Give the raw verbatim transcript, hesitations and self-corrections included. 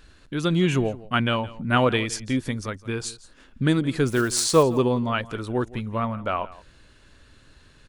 It was unusual, I know, nowadays to do things like this, mainly because there is so little in life that is worth being violent about.